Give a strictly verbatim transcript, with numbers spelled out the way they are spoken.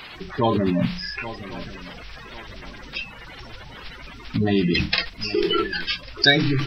Coordinates. Maybe. Thank you.